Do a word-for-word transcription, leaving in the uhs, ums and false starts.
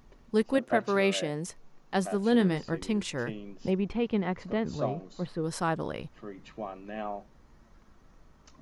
Liquid preparations, as the liniment or tincture, may be taken accidentally or suicidally. For each one. Now,